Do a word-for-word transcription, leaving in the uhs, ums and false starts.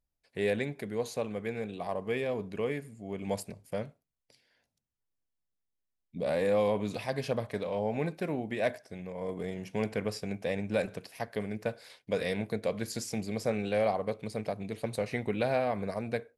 هي لينك بيوصل ما بين العربية والدرايف والمصنع، فاهم؟ بقى هو بز- حاجة شبه كده. اه هو مونيتور وبيأكت انه هو يعني مش مونيتور بس ان انت يعني لا انت بتتحكم ان انت بقى يعني ممكن تابديت سيستمز مثلا اللي هي العربيات مثلا بتاعت موديل خمسة وعشرين كلها من عندك